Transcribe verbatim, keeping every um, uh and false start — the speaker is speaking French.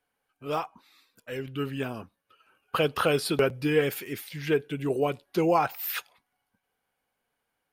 Là, elle devient prêtresse de la déesse et sujette du roi Thoas.